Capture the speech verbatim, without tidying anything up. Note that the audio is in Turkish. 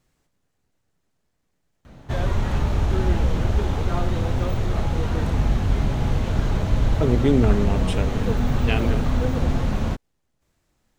Tabii bilmiyorum ne yapacak. Yani